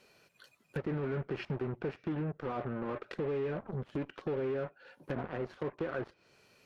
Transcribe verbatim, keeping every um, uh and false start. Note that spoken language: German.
Bei den Olympischen Winterspielen traten Nordkorea und Südkorea beim Eishockey als